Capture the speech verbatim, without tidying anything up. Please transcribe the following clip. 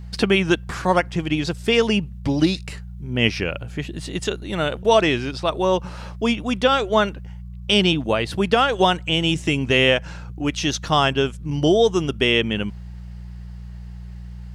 to me that productivity is a fairly bleak measure. It's, it's a, you know, what is? It's like, well, we, we don't want any waste. We don't want anything there which is kind of more than the bare minimum.